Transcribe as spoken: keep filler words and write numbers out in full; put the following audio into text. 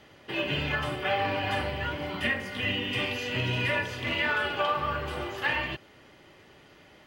It's me, it's me, I'm